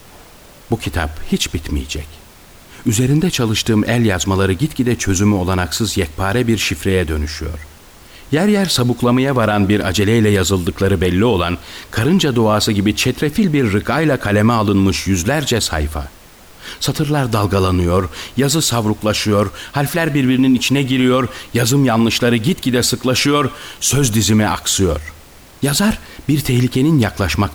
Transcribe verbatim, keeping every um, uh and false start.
Bu kitap hiç bitmeyecek. Üzerinde çalıştığım el yazmaları gitgide çözümü olanaksız yekpare bir şifreye dönüşüyor. Yer yer sabuklamaya varan bir aceleyle yazıldıkları belli olan, karınca duası gibi çetrefil bir rıkayla kaleme alınmış yüzlerce sayfa. Satırlar dalgalanıyor, yazı savruklaşıyor, harfler birbirinin içine giriyor, yazım yanlışları gitgide sıklaşıyor, söz dizimi aksıyor. Yazar bir tehlikenin yaklaşmakta